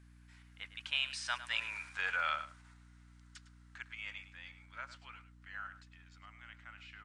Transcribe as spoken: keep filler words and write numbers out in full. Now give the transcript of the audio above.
It became something that uh, could be anything. That's what a variant is, and I'm going to kind of show